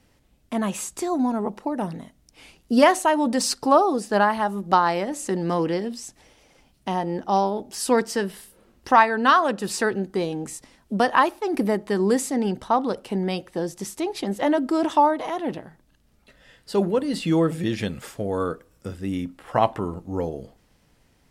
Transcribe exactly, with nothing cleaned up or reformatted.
and I still want to report on it. Yes, I will disclose that I have a bias and motives and all sorts of prior knowledge of certain things, but I think that the listening public can make those distinctions, and a good hard editor. So what is your vision for the proper role